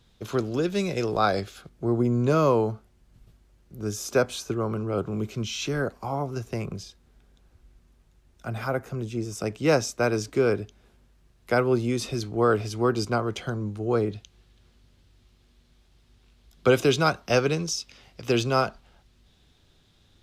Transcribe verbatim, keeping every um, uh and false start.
if we're living a life where we know the steps to the Roman road, when we can share all the things on how to come to Jesus, like, yes, that is good. God will use his word. His word does not return void. But if there's not evidence, if there's not